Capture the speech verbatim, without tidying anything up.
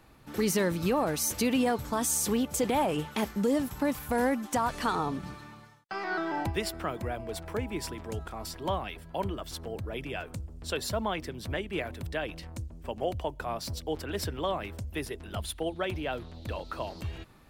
Reserve your Studio Plus suite today at live preferred dot com. This programme was previously broadcast live on Love Sport Radio, so some items may be out of date. For more podcasts or to listen live, visit love sport radio dot com.